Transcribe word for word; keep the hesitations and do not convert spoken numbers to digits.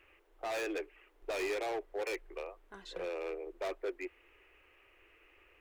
A elevi. Da, era o poreclă uh, dată din